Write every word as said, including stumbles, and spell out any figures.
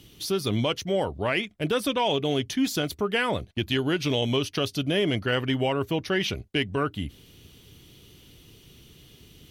and much more, right? And does it all at only two cents per gallon. Get the original and most trusted name in gravity water filtration, Big Berkey.